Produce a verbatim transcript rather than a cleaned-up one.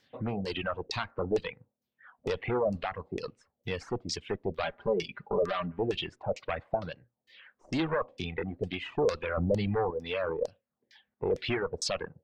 mean they do not attack the living. They appear on battlefields, near cities afflicted by plague, or around villages touched by famine. See a rot fiend, and you can be sure there are many more in the area. They appear of a sudden,